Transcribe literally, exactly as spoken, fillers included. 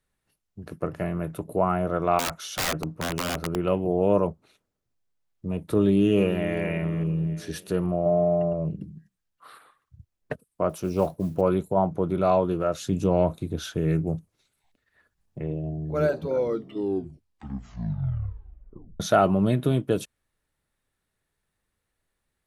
anche perché mi metto qua in relax dopo una giornata di lavoro, mi metto lì e mm, sistemo, faccio gioco un po' di qua, un po' di là, ho diversi giochi che seguo. Qual è E, il tuo, il tuo sai, al momento mi piace